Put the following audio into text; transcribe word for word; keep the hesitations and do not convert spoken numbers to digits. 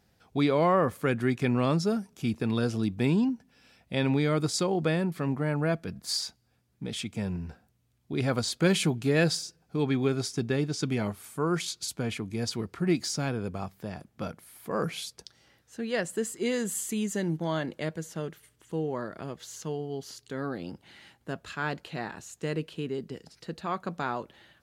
We are Frederic Inranza, Keith and Leslie Bean, and we are the soul band from Grand Rapids, Michigan. We have a special guest who will be with us today. This will be our first special guest. We're pretty excited about that. But first... So yes, this is Season one, Episode four of Soul Stirring, the podcast dedicated to talk about